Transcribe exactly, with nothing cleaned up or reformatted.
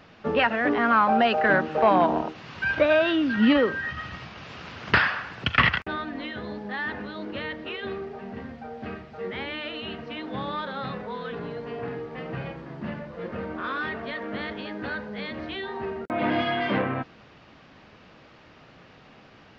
Get her, and I'll make her fall. Say's you. Some news that will get you. Nature water for you. I just bet it's a sent you.